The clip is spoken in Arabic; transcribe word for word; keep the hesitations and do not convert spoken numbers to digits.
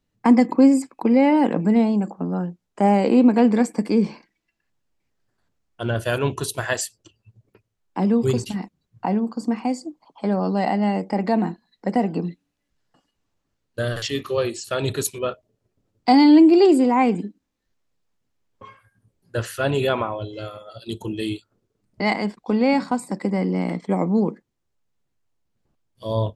عندك كويز في الكلية، ربنا يعينك والله. انت ايه مجال دراستك ايه؟ انا في علوم قسم حاسب. علوم وانتي؟ قسم علوم قسم حاسب، حلو والله. انا ترجمة، بترجم. ده شيء كويس. في انهي قسم بقى؟ انا الانجليزي العادي. ده في انهي جامعه ولا انهي كليه؟ لا، في كلية خاصة كده ل- في العبور. اه.